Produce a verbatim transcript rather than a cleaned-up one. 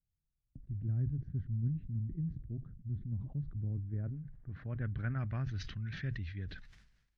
Die Gleise zwischen München und Innsbruck müssen noch ausgebaut werden, bevor der Brenner Basistunnel fertig wird.